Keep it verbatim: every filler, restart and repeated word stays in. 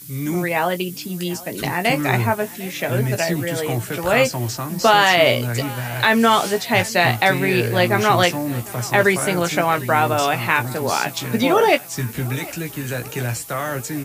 reality T V fanatic. I have a few shows that I really enjoy, but I'm not the type that every, like, I'm not like every single show on Bravo I have to watch. But you know what I...